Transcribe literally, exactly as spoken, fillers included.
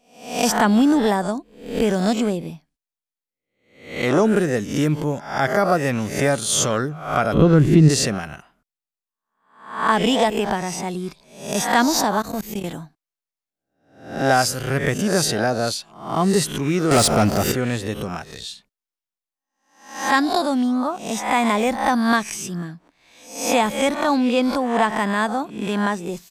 Está muy nublado, pero no llueve. El hombre del tiempo acaba de anunciar sol para todo el fin de semana. Abrígate para salir. Estamos abajo cero. Las repetidas heladas han destruido las plantaciones de tomates. Santo Domingo está en alerta máxima. Se acerca un viento huracanado de más de